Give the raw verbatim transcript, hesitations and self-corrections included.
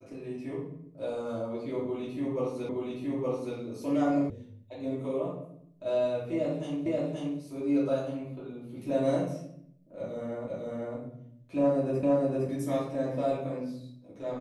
اليوتيوب آه ويوتيوب واليوتيوبرز واليوتيوبرز صناع حق الكورة. آه في الحين في الحين في السعودية طايحين في, ال- في الكلانات. آه آه كلان إذا كلان إذا قد سمعت كلان فالكونز، كلان